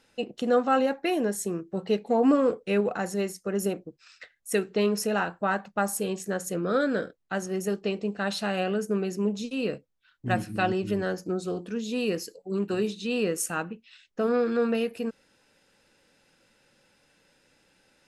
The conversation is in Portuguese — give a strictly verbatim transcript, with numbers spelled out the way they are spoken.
que não valia a pena, assim, porque como eu, às vezes, por exemplo, se eu tenho, sei lá, quatro pacientes na semana, às vezes eu tento encaixar elas no mesmo dia, para ficar livre Uhum. nas, nos outros dias, ou em dois dias, sabe? Então, no, no meio que